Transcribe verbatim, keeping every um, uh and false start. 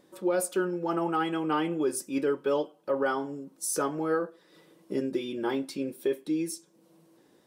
Northwestern one oh nine oh nine was either built around somewhere in the nineteen fifties